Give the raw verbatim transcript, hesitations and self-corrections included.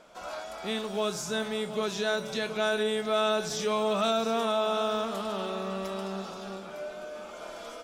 این غصه می کشد که قریب از شوهرم